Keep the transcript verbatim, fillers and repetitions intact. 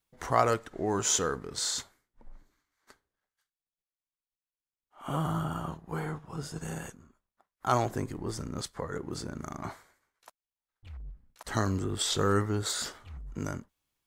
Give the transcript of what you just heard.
product or service. Uh, where was it at? I don't think it was in this part. It was in uh, terms of service. And then